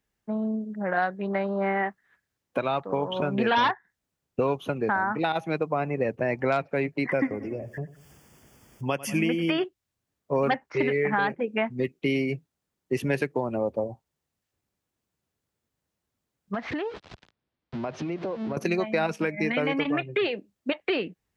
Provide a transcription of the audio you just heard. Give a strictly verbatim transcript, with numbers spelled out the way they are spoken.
नहीं, घड़ा भी नहीं है। तालाब को तो ऑप्शन देता हूँ। गिलास। दो ऑप्शन देता हूँ, हाँ। गिलास में तो पानी रहता है, गिलास का भी पीता थोड़ी है। मछली मिट्टी। और मछली, पेड़, हाँ ठीक है। मिट्टी, इसमें से कौन है बताओ। मछली। मछली तो, मछली को नहीं प्यास लगती है नहीं तभी नहीं तो नहीं, पानी। मिट्टी। मिट्टी।